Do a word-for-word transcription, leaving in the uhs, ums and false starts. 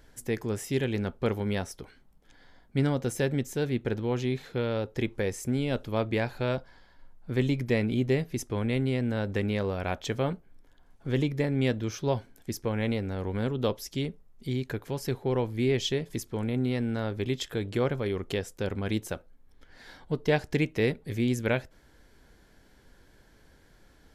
сте класирали на първо място. Миналата седмица ви предложих а, три песни, а това бяха Велик ден иде в изпълнение на Даниела Рачева, Велик ден ми е дошло в изпълнение на Румен Родопски и Какво се хоро виеше в изпълнение на Величка Гьорева и оркестър Марица. От тях трите ви избрах